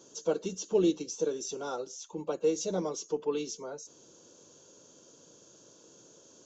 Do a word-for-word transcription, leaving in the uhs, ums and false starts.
Els partits polítics tradicionals competeixen amb els populismes